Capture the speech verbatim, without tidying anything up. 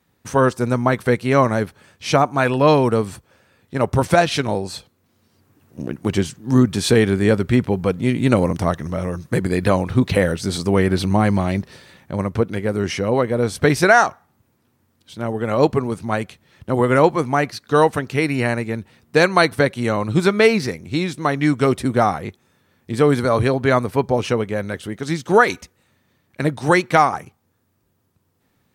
first and then Mike Vecchione. I've shot my load of, you know, professionals, which is rude to say to the other people, but you, you know what I'm talking about, or maybe they don't. Who cares? This is the way it is in my mind. And when I'm putting together a show, I got to space it out. So now we're going to open with Mike. No, we're going to open with Mike's girlfriend, Katie Hannigan, then Mike Vecchione, who's amazing. He's my new go-to guy. He's always available. He'll be on the football show again next week because he's great and a great guy.